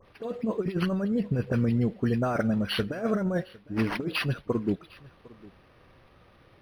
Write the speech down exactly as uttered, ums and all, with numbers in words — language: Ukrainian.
Істотно урізноманітнити меню кулінарними шедеврами зі звичних продуктів.